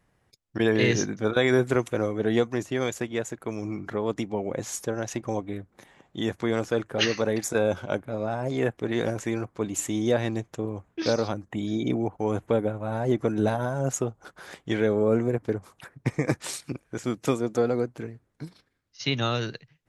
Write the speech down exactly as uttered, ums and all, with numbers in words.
Mira, mira, Es, de verdad que dentro, pero, pero yo al principio pensé que iba a ser como un robot tipo western, así como que. Y después iban a usar el caballo para irse a, a caballo, después iban a seguir unos policías en estos carros antiguos, o después a caballo con lazos y revólveres, pero eso entonces todo lo contrario. sí, ¿no?